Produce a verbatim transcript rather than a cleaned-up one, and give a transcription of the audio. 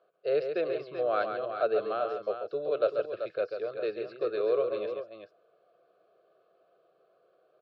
Este mismo año, además, obtuvo la certificación de disco de oro en